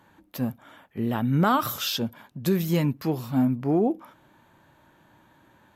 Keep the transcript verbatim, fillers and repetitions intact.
la marche devienne pour Rimbaud